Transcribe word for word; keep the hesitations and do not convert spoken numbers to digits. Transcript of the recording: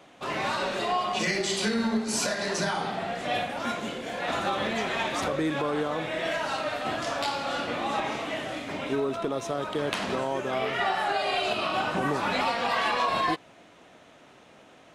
Cage two, seconds out. Stabil början. Joel spelar säkert. Bra där. Kom igen.